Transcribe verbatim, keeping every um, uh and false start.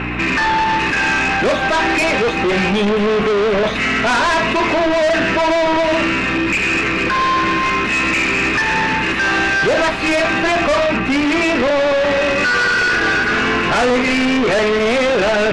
Los vaqueros temidos a tu cuerpo, lleva siempre contigo alegría en el alma.